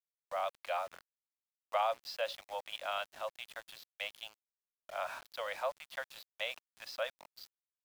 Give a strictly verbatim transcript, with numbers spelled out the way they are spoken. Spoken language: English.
Rob Goddard. Rob's session will be on healthy churches making, uh, sorry, healthy churches make disciples.